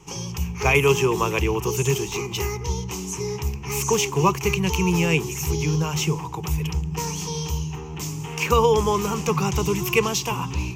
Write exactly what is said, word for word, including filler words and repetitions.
街路樹を曲がり訪れる神社。少し古惑的な君に会いに不由な足を運ばせる。今日もなんとかたどり着けました。